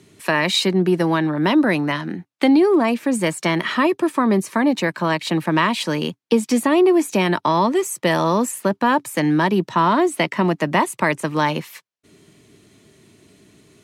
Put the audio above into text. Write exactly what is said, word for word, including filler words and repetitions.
Fuss shouldn't be the one remembering them. The new life-resistant, high-performance furniture collection from Ashley is designed to withstand all the spills, slip-ups, and muddy paws that come with the best parts of life.